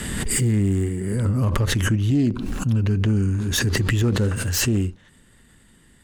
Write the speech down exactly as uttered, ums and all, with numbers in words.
et en particulier de, de cet épisode assez